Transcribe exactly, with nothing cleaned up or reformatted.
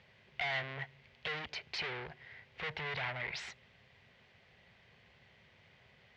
M eight two for three dollars.